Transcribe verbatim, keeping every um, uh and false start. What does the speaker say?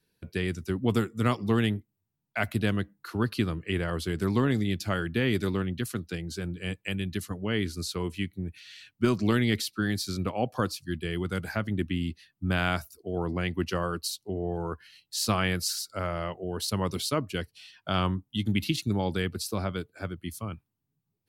day that they're, well, they're, they're not learning academic curriculum eight hours a day. They're learning the entire day. They're learning different things and, and, and in different ways. And so if you can build learning experiences into all parts of your day without having to be math or language arts or science uh, or some other subject, um, you can be teaching them all day, but still have it, have it be fun.